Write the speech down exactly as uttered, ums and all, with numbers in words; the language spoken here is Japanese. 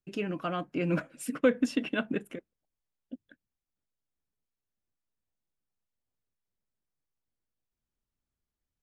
できるのかなっていうのがすごい不思議なんですけど。